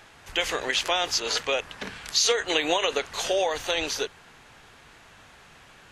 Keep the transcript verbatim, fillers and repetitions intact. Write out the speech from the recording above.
different responses, but certainly one of the core things that